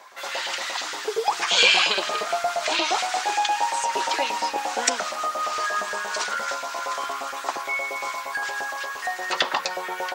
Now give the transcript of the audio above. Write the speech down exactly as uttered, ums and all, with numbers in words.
Sweet dreams.